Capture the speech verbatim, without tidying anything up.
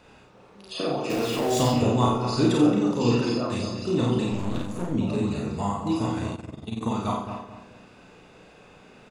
喪冇啊，佢做呢一個決定都有另外一方面嘅人話呢個係唔應該㗎。